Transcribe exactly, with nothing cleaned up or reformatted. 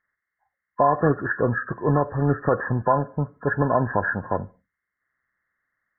Bargeld ist ein Stück Unabhängigkeit von Banken, das man anfassen kann.